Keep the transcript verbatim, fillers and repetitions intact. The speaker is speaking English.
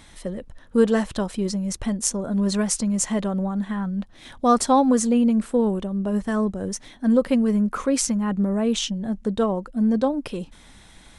Philip, who had left off using his pencil and was resting his head on one hand, while Tom was leaning forward on both elbows and looking with increasing admiration at the dog and the donkey.